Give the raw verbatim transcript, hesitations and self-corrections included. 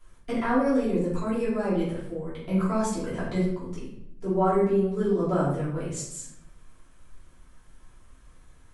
An hour later the party arrived at the ford and crossed it without difficulty, the water being little above their waists.